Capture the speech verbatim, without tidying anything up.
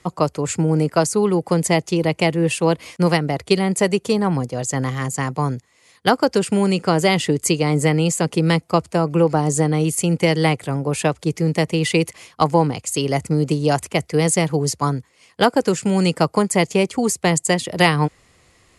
A Katos Mónika szólókoncertjére kerül sor november kilencedikén a Magyar Zeneházában. Lakatos Mónika az első cigányzenész, aki megkapta a globál zenei szintér legrangosabb kitüntetését, a Vomex életműdíjat kétezer-húszban. Lakatos Mónika koncertje egy húsz perces ráhang